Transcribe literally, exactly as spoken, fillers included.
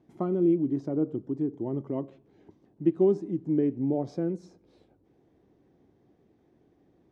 Finally, we decided to put it at one o'clock because it made more sense